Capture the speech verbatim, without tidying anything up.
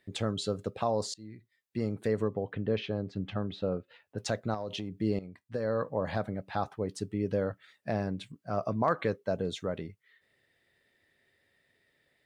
in terms of the policy being favorable conditions, in terms of the technology being there or having a pathway to be there, and uh, a market that is ready.